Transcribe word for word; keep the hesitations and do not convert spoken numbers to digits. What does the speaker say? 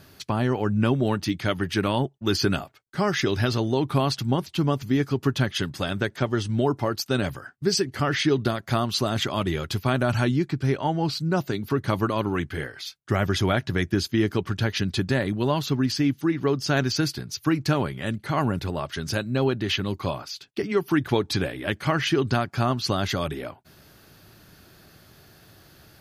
Expire or no warranty coverage at all? Listen up. CarShield has a low-cost month-to-month vehicle protection plan that covers more parts than ever. Visit carshield.com slash audio to find out how you could pay almost nothing for covered auto repairs. Drivers who activate this vehicle protection today will also receive free roadside assistance, free towing, and car rental options at no additional cost. Get your free quote today at carshield.com slash audio.